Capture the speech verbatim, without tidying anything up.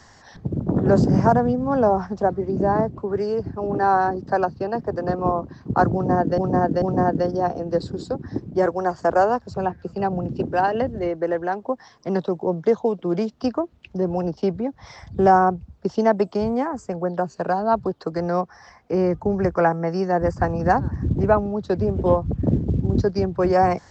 Los, ahora mismo la, nuestra prioridad es cubrir unas instalaciones que tenemos, algunas de, una de, una de ellas en desuso y algunas cerradas, que son las piscinas municipales de Vélez Blanco, en nuestro complejo turístico del municipio. La piscina pequeña se encuentra cerrada, puesto que no eh, cumple con las medidas de sanidad. Lleva mucho tiempo, mucho tiempo ya